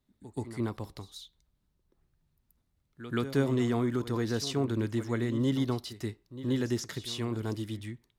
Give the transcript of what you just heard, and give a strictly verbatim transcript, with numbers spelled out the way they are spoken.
aucune importance. L'auteur n'ayant eu l'autorisation de ne dévoiler ni l'identité, ni la description de l'individu